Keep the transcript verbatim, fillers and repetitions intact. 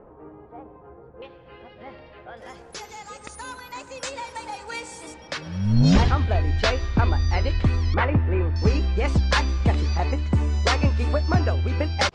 I'm Bloody J, I'm an addict. Molly, lean weed, yes, I got you have it. Dragon geek with Mundo, we've been at